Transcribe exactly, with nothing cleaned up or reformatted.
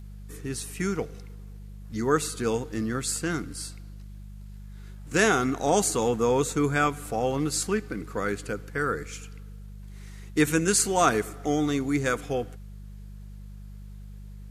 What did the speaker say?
is futile. You are still in your sins. Then also those who have fallen asleep in Christ have perished. If in this life only we have hope